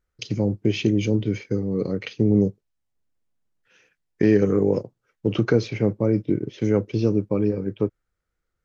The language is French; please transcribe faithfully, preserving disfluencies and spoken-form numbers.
qui va empêcher les gens de faire euh, un crime ou non. Et euh, voilà. En tout cas, ça fait un parler de, ça fait un plaisir de parler avec toi